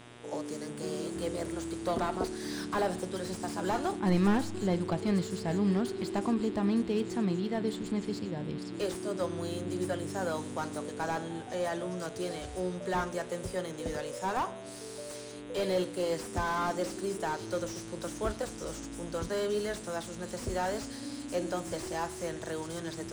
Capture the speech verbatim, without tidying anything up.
o tienen que, que ver los pictogramas a la vez que tú les estás hablando. Además, la educación de sus alumnos está completamente hecha a medida de sus necesidades. Es todo muy individualizado en cuanto a que cada eh, alumno tiene un plan de atención individualizada en el que está descrita todos sus puntos fuertes, todos sus puntos débiles, todas sus necesidades. Entonces se hacen reuniones de